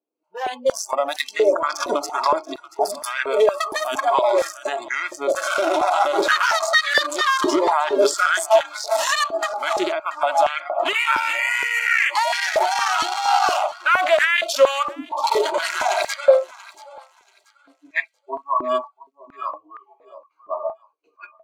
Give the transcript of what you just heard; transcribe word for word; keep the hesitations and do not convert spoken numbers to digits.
Oder mit den Klingen quasi was verläuft, nicht mit Hochreibe, halt auch seriöses, zurückhaltendes Zeichen, möchte ich einfach mal sagen, danke, reicht schon!